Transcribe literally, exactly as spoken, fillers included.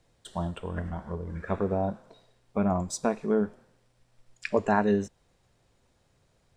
explanatory. I'm not really going to cover that. But um, specular, what that is,